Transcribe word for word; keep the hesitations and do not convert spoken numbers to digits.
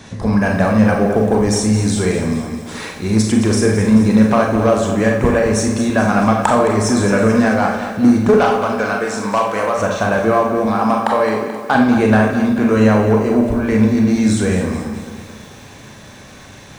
Kumnandawanya na bokoko besizwe. I-Studio seven ingene phakathi kukaZulu yathola esithi ilanga namaqhawe esizwe lalonyaka lithola abantwana beZimbabwe abazahlala bewabonga amaqhawe anikela impilo yawo ekukhululeni ilizwe.